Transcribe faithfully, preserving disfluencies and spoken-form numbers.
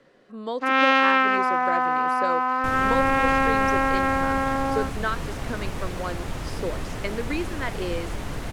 Multiple avenues of revenue, so multiple streams of income. So it's not just coming from one source. And the reason that is